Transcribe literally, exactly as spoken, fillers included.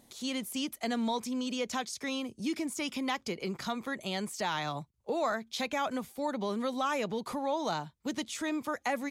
heated seats, and a multimedia touchscreen, you can stay connected in comfort and style. Or check out an affordable and reliable Corolla with a trim for every